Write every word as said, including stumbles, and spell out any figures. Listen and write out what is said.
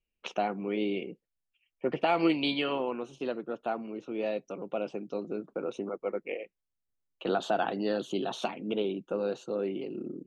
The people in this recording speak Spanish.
Estaba muy, creo que estaba muy niño, o no sé si la película estaba muy subida de tono para ese entonces, pero sí me acuerdo que, que las arañas y la sangre y todo eso y el,